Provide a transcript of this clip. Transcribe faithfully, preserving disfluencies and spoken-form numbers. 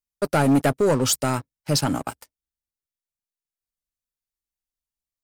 Jotain, mitä puolustaa, he sanovat.